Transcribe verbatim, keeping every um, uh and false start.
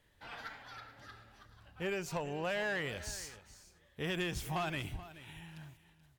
It is hilarious. It is funny.